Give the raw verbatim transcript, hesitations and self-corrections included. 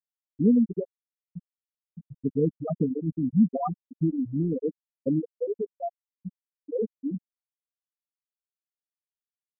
You need to get the great lesson that anything you want to do is new, and the favorite situation